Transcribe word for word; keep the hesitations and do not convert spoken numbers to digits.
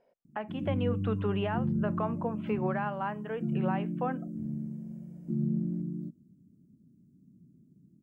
Aquí teniu tutorials de com configurar l'Android i l'iPhone.